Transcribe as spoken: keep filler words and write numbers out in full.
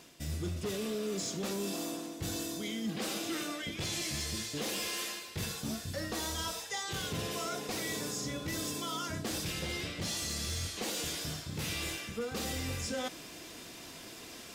But this one we have to reach. A lot of time working to be smart, but it's a